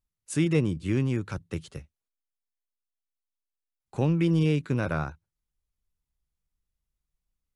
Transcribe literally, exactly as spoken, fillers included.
ついでに牛乳買ってきて。コンビニへ行くなら、